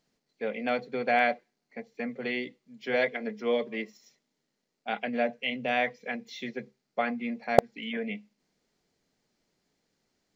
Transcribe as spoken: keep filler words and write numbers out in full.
So in order to do that, you can simply drag and drop this uh, analyze index and choose the binding type unit.